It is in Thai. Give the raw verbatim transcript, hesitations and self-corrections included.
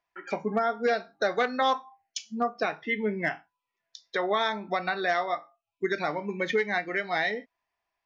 ขอบคุณมากเพื่อนแต่ว่านอกนอกจากที่มึงอ่ะจะว่างวันนั้นแล้วอ่ะกูจะถามว่ามึงมาช่วยงานกูได้ไหม